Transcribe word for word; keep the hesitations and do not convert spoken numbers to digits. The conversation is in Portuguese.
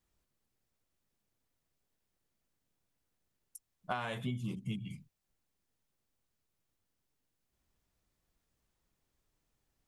Ah, entendi, entendi.